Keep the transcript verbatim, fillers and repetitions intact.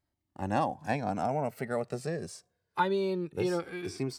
I know. Hang on. I want to figure out what this is. I mean, this, you know, it seems